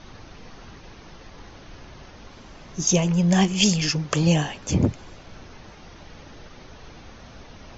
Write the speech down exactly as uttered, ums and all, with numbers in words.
Я ненавижу блять